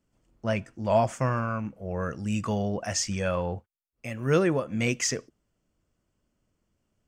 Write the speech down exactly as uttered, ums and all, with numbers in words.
like law firm or legal S E O. And really what makes it